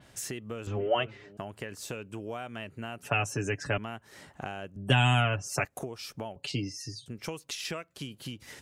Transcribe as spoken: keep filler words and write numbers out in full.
ses besoins. Donc, elle se doit maintenant de faire ses excréments euh, dans sa couche. Bon, qui, c'est une chose qui choque, qui, qui